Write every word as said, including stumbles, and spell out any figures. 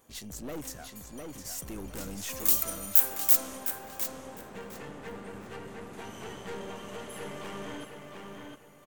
Later, later, still going, still going, still going.